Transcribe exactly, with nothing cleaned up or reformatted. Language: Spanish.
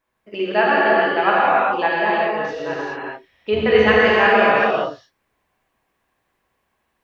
equilibrada entre el trabajo y la vida profesional. ¡Qué interesante, Carlos!